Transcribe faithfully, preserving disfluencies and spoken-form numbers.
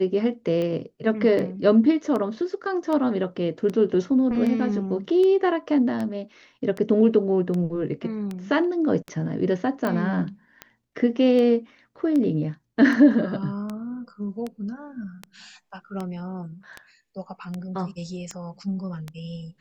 할 때 이렇게 음, 연필처럼 수수깡처럼 이렇게 돌돌돌 손으로 해가지고 음, 끼다랗게 한 다음에 이렇게 동글동글동글 이렇게 음, 쌓는 거 있잖아. 위로 쌓잖아. 음. 그게 코일링이야. 아, 그거구나. 나 그러면 너가 방금 그 어, 얘기해서 궁금한데,